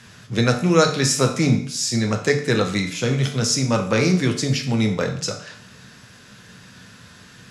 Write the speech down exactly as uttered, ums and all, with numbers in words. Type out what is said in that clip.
ונתנו רק לסרטים, סינמטק תל אביב, שהיו נכנסים ארבעים ויוצאים שמונים באמצע.